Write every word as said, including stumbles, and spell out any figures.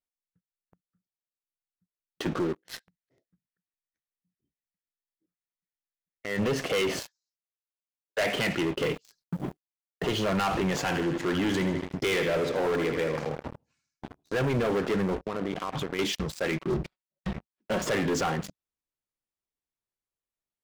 to groups. And in this case, that can't be the case. Patients are not being assigned to groups. We're using data that was already available. So then we know we're dealing with one of the observational study groups, uh, study designs.